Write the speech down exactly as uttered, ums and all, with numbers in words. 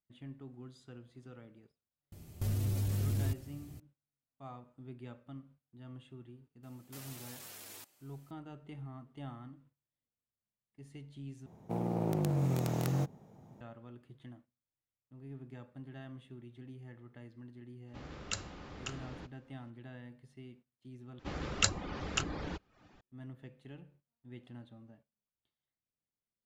attention to goods, services or ideas. Advertising ਭਾਵ ਵਿਗਿਆਪਨ ਜਾਂ ਮਸ਼ਹੂਰੀ, ਇਹਦਾ ਮਤਲਬ ਹੁੰਦਾ ਹੈ ਲੋਕਾਂ ਦਾ ਧਿਆਨ ਧਿਆਨ ਕਿਸੇ ਚੀਜ਼ ਚਾਰ ਵੱਲ ਖਿੱਚਣਾ, ਕਿਉਂਕਿ ਵਿਗਿਆਪਨ ਜਿਹੜਾ ਹੈ, ਮਸ਼ਹੂਰੀ ਜਿਹੜੀ ਹੈ, ਐਡਵਰਟਾਈਜ਼ਮੈਂਟ ਜਿਹੜੀ ਹੈ, ਇਹਦੇ ਨਾਲ ਸਾਡਾ ਧਿਆਨ ਜਿਹੜਾ ਹੈ ਕਿਸੇ ਚੀਜ਼ ਵੱਲ ਮੈਨੂਫੈਕਚਰਰ ਵੇਚਣਾ ਚਾਹੁੰਦਾ ਹੈ।